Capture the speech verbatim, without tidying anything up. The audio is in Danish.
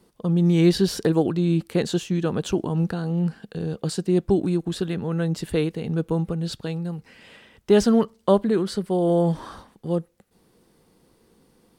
og min nieces alvorlige cancersygdom af to omgange, øh, og så det at bo i Jerusalem under intifadaen med bomberne sprængende. Det er sådan nogle oplevelser, hvor, hvor